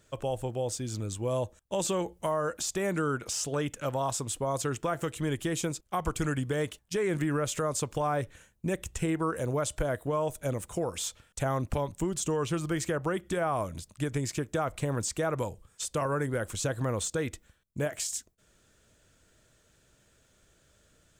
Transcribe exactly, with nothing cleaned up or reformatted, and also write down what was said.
up all football season as well. Also, our standard slate of awesome sponsors: Blackfoot Communications, Opportunity Bank, J and V Restaurant Supply, Nick Tabor and Westpac Wealth, and of course, Town Pump Food Stores. Here's the Big Sky Breakdown. Get things kicked off. Cameron Scatabo, star running back for Sacramento State. Next.